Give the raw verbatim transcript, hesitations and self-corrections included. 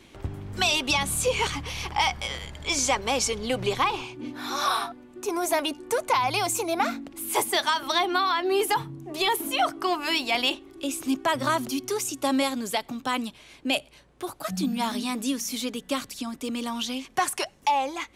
Mais bien sûr, euh, jamais je ne l'oublierai. Oh, tu nous invites toutes à aller au cinéma? Ça sera vraiment amusant. Bien sûr qu'on veut y aller. Et ce n'est pas grave du tout si ta mère nous accompagne. Mais pourquoi tu ne lui as rien dit au sujet des cartes qui ont été mélangées? Parce que elle,